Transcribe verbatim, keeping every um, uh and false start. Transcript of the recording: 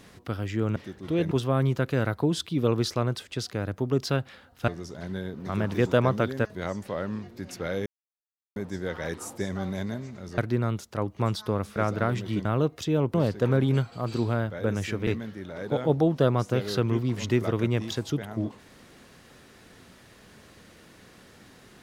Tu je pozvání také rakouský velvyslanec v České republice. Máme dvě témata, které Ferdinand Trautmannstorff rád dráždí, ale přijal nové Temelín a druhé Benešovi. O obou tématech se mluví vždy v rovině předsudků.